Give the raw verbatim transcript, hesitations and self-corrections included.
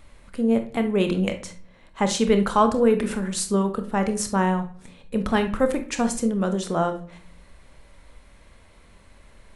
looking it and rating it. Had she been called away before her slow, confiding smile, implying perfect trust in her mother's love,